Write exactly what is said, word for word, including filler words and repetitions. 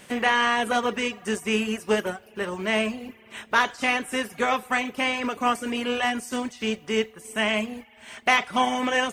Dies of a big disease with a little name. By chance his girlfriend came across a needle and soon she did the same. Back home a little